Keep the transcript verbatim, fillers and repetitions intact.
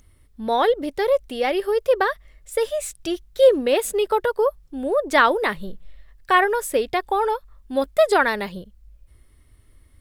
Mall ଭିତରେ ତିଆରି ହୋଇଥିବା ସେହି ଷ୍ଟିକି ମେସ୍ ନିକଟକୁ ମୁଁ ଯାଉନାହିଁ, କାରଣ ସେଇଟା କ'ଣ ମୋତେ ଜଣାନାହିଁ।